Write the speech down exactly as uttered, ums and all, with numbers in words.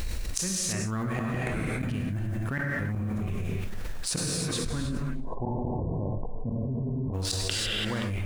Since then, Rome had again granted so when was carried away.